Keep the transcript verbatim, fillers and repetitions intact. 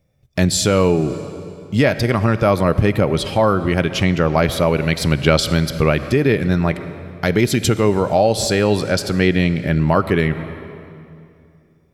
And so, yeah, taking a one hundred thousand dollars pay cut was hard. We had to change our lifestyle. We had to make some adjustments, but I did it. And then like, I basically took over all sales, estimating, and marketing